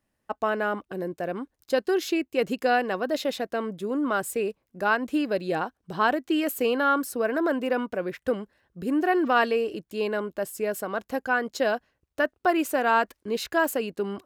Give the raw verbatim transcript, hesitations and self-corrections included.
विलापानाम् अनन्तरं, चतुर्शीत्यधिक नवदशशतं जून् मासे गान्धी वर्या भारतीयसेनां स्वर्णमन्दिरं प्रविष्टुं, भिन्द्रन्वाले इत्येनं तस्य समर्थकान् च तत्परिसरात् निष्कासयितुम्